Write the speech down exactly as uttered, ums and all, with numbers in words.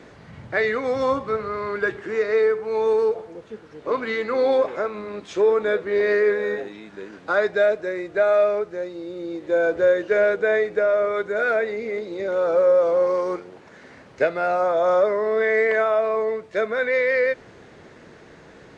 أيوب لك أبو عمري نوح شون بي أيدا ديدا ديدا ديدا ديدا ديدا تمام تمام